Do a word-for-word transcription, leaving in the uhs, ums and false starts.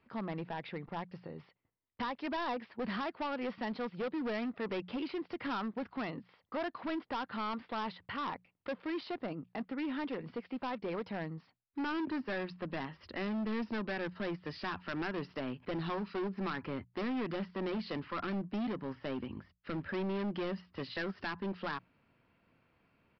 ethical manufacturing practices. Pack your bags with high-quality essentials you'll be wearing for vacations to come with Quince. Go to quince.com slash pack for free shipping and three hundred sixty-five day returns. Mom deserves the best, and there's no better place to shop for Mother's Day than Whole Foods Market. They're your destination for unbeatable savings, from premium gifts to show-stopping flowers.